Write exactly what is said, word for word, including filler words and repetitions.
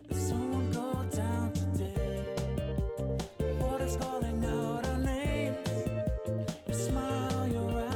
If someone go down today, the water's calling out our names. Your smile, your eyes.